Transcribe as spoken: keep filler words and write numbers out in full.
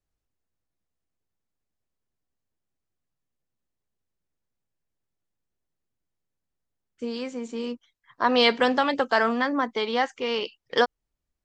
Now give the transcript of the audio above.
Sí, sí, sí. A mí de pronto me tocaron unas materias que